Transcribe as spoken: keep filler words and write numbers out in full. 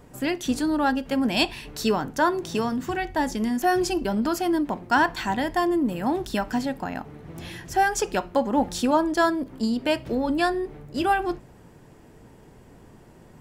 를 기준으로 하기 때문에 기원 전, 기원 후를 따지는 서양식 연도 세는 법과 다르다는 내용 기억하실 거예요. 서양식 역법으로 기원 전 이백오 년 일월부터